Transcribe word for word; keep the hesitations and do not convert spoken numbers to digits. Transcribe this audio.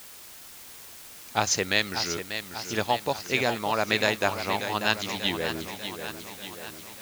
À ces mêmes Jeux, il remporte également la médaille d'argent en individuel.